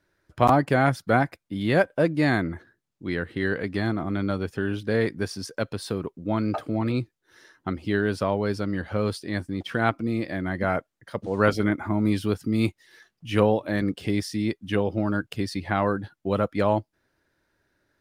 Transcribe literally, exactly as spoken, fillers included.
Podcast back yet again. We are here again on another Thursday. This is episode one twenty. I'm here as always. I'm your host, Anthony Trapani, and I got a couple of resident homies with me, Joel and Casey. Joel Horner, Casey Howard. What up, y'all?